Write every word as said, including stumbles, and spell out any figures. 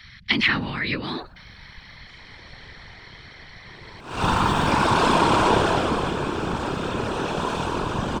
And how are you all?